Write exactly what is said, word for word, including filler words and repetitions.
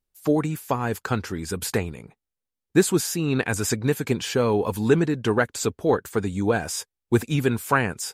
forty-five countries abstaining. This was seen as a significant show of limited direct support for the U S, with even France,